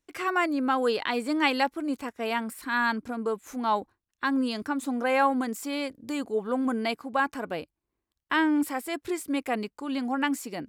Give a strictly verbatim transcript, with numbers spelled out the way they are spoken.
खामानि मावै आइजें आइलाफोरनि थाखाय आं सानफ्रोमबो फुंआव आंनि ओंखाम संग्रायाव मोनसे दै गब्लं मोन्नायखौ बाथारबाय। आं सासे फ्रिज मेकानिकखौ लिंहरनांसिगोन।